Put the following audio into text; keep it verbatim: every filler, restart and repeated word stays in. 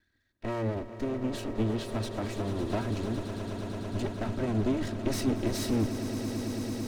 É, ter isso, e isso faz parte da humildade, né? De aprender esse, esse,